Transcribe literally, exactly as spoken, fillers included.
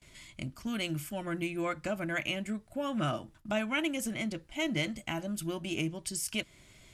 including former New York Governor Andrew Cuomo. By running as an independent, Adams will be able to skip